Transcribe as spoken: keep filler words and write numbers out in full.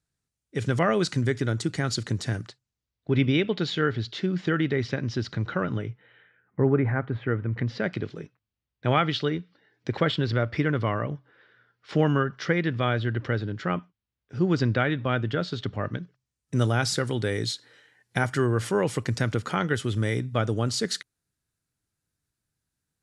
If Navarro is convicted on two counts of contempt, would he be able to serve his two thirty-day sentences concurrently, or would he have to serve them consecutively? Now, obviously, the question is about Peter Navarro, former trade advisor to President Trump, who was indicted by the Justice Department in the last several days after a referral for contempt of Congress was made by the one six